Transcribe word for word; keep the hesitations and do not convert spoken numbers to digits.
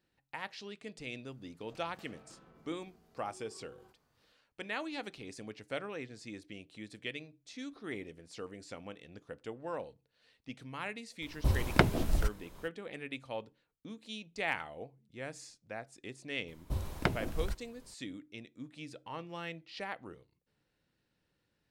actually contained the legal documents. Boom, process served. But now we have a case in which a federal agency is being accused of getting too creative in serving someone in the crypto world. The Commodities Futures Trading Commission served a crypto entity called UkiDAO, yes, that's its name, by posting the suit in Uki's online chat room.